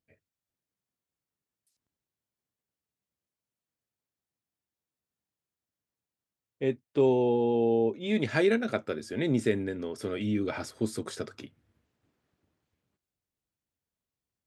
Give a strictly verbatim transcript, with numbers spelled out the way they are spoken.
えっと、イーユー に入らなかったですよね。にせんねんのその イーユー が発発足した時。